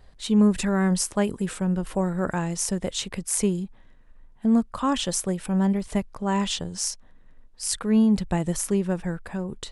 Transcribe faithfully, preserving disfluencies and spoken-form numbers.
She moved her arm slightly from before her eyes so that she could see, and looked cautiously from under thick lashes, screened by the sleeve of her coat.